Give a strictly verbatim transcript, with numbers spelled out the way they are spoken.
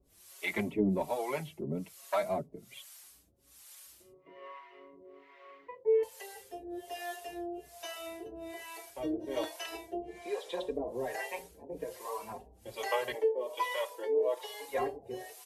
He can tune the whole instrument by octaves. It feels just about right. I think I think that's low enough. It's a binding felt just after it looks. Yeah, I can feel it.